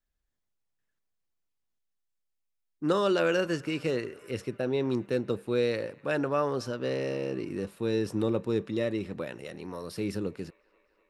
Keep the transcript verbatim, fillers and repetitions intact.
No, la verdad es que dije, es que también mi intento fue, bueno, vamos a ver, y después no la pude pillar y dije, bueno, ya ni modo, se hizo lo que se